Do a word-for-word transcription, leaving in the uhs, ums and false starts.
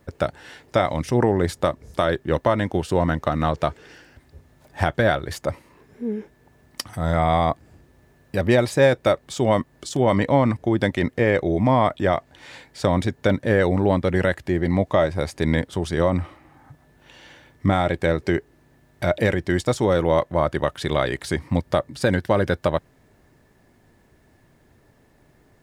Että tämä on surullista tai jopa niin kuin Suomen kannalta häpeällistä. Hmm. Ja, ja vielä se, että Suomi on kuitenkin E U-maa ja se on sitten E U:n luontodirektiivin mukaisesti, niin susi on määritelty erityistä suojelua vaativaksi lajiksi, mutta se nyt valitettavasti